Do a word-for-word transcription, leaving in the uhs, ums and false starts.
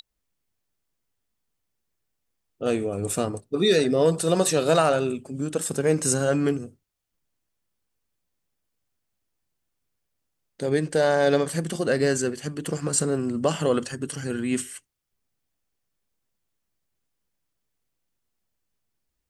ايوه ايوه فاهمك، طبيعي، ما هو انت لما شغال على الكمبيوتر فطبيعي انت زهقان منه. طب انت لما بتحب تاخد اجازة بتحب تروح مثلا البحر ولا بتحب تروح الريف؟